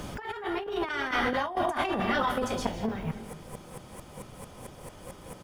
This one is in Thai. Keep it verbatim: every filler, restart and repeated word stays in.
ก็ถ้ามันไม่มีงานแล้วจะให้หนูนั่งออฟฟิศเฉยๆทำไมอะ